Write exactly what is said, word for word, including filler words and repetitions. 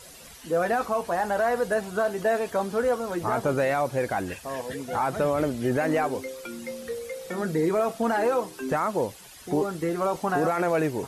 देवाड़ा खाओ पया न रहा है दस हजार लीधा के कम थोड़ी अपने वही। हाँ तो दे आओ फिर काल ले। हाँ तो मैंने लीधा ले आओ। तो मैं डेरी वाला फोन आयो। क्या को? डेरी वाला फोन आया। पुराने वाली को।